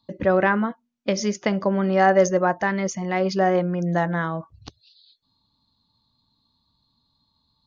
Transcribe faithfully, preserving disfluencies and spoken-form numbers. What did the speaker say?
El programa existe en comunidades de batanes en la isla de Mindanao.